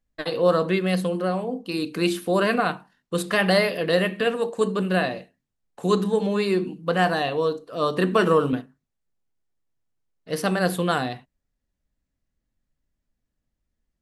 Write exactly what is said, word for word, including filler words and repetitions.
और अभी मैं सुन रहा हूँ कि क्रिश फोर है ना, उसका डायरेक्टर वो खुद बन रहा है। खुद वो मूवी बना रहा है, वो ट्रिपल रोल में। ऐसा मैंने सुना है।